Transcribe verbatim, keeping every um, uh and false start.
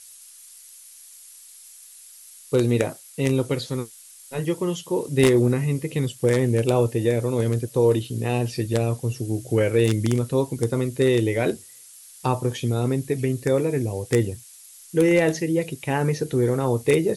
Pues mira, en lo personal yo conozco de una gente que nos puede vender la botella de ron, obviamente todo original, sellado con su Q R de INVIMA, todo completamente legal, a aproximadamente veinte dólares la botella. Lo ideal sería que cada mesa tuviera una botella,